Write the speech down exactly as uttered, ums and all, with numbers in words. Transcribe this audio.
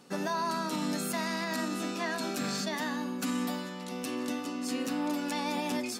along the sands and count the shells. Too many